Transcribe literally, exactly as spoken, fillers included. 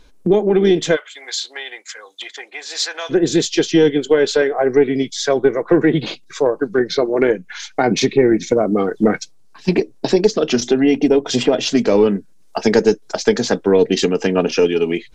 What, what are we interpreting this as meaning, Phil? Do you think is this another? Is this just Jurgen's way of saying I really need to sell Divock Origi before I can bring someone in, and Shaqiri for that matter? I think it, I think it's not just Origi though, because if you actually go and I think I did, I think I said broadly similar thing on a show the other week.